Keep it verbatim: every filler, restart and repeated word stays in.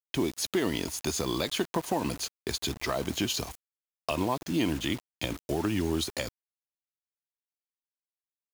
to experience this electric performance is to drive it yourself. Unlock the energy and order yours at